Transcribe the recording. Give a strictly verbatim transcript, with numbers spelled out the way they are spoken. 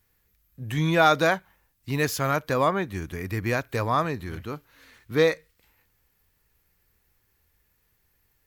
dünyada yine sanat devam ediyordu, edebiyat devam ediyordu ve